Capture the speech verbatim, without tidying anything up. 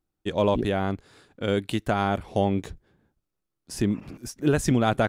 alapján uh, gitár, hang szim, leszimulálták